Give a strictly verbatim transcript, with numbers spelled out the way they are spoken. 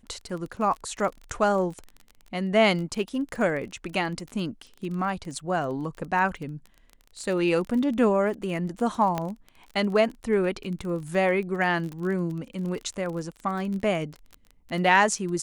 slept till the clock struck twelve, and then, taking courage, began to think he might as well look about him. So he opened a door at the end of the hall, and went through it into a very grand room in which there was a fine bed, and as he was